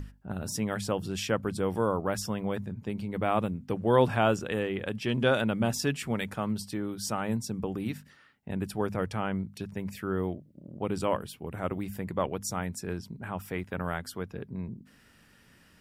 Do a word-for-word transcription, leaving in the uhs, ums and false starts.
uh, seeing ourselves as shepherds over or wrestling with and thinking about. And the world has a agenda and a message when it comes to science and belief, and it's worth our time to think through what is ours. What, how do we think about what science is, how faith interacts with it, and